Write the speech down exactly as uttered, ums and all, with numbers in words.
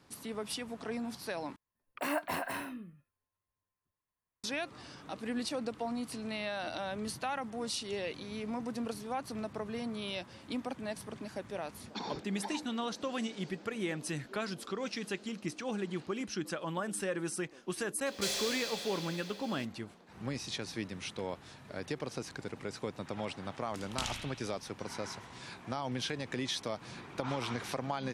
И вообще в Украину в целом. Бюджет привлечет дополнительные места рабочие, и мы будем развиваться в направлении імпортно-експортних операцій. Оптимістично налаштовані і підприємці. Кажуть, скорочується кількість оглядів, поліпшуються онлайн-сервіси. Усе це прискорює оформлення документів. Мы сейчас видим, что те процессы, которые происходят на таможне, направлены на автоматизацию процессов, на уменьшение количества таможенных формальностей.